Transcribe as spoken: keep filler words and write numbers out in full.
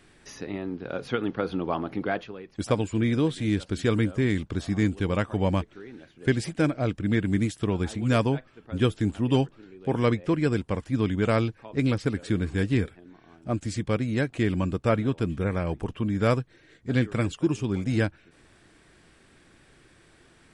Estados Unidos y especialmente el presidente Barack Obama felicitan al primer ministro designado, Justin Trudeau, por la victoria del Partido Liberal en las elecciones de ayer. Anticiparía que el mandatario tendrá la oportunidad en el transcurso del día